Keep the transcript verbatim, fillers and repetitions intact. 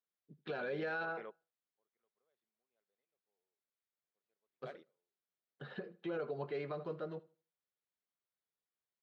Claro, Porque, porque ella, lo, porque lo prueba, es inmune al veneno por, por ser o sea, boticario. claro, como que iban contando